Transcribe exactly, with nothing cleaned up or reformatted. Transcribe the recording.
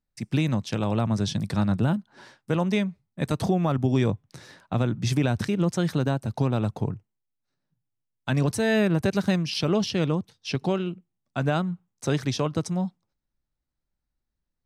דיסציפלינות של העולם הזה שנקרא נדל"ן, ולומדים את התחום על בוריו. אבל בשביל להתחיל לא צריך לדעת הכל על הכל. אני רוצה לתת לכם שלוש שאלות שכל אדם צריך לשאול את עצמו,